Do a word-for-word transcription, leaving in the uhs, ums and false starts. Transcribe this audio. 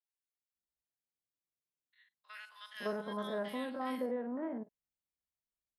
Bueno, como te había comentado anteriormente,